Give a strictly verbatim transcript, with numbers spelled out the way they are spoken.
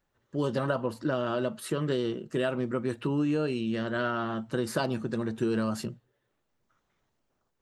pude tener la, la, la opción de crear mi propio estudio y hará tres años que tengo el estudio de grabación.